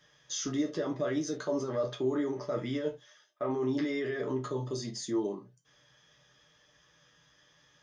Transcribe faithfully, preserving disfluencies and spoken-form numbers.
studierte am Pariser Konservatorium Klavier, Harmonielehre und Komposition.